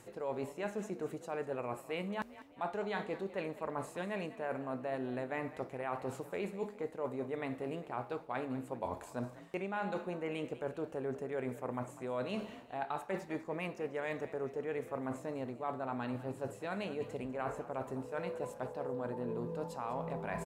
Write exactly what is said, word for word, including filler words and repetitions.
Trovi sia sul sito ufficiale della rassegna, ma trovi anche tutte le informazioni all'interno dell'evento creato su Facebook, che trovi ovviamente linkato qua in info box. Ti rimando quindi il link per tutte le ulteriori informazioni, eh, aspetto i tuoi commenti ovviamente per ulteriori informazioni riguardo alla manifestazione. Io ti ringrazio per l'attenzione e ti aspetto al Rumore del Lutto. Ciao e a presto.